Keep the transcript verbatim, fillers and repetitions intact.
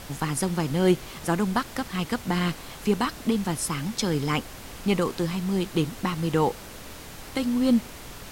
và dông vài nơi, gió Đông Bắc cấp hai, cấp ba, phía Bắc đêm và sáng trời lạnh, nhiệt độ từ hai mươi đến ba mươi độ. Tây Nguyên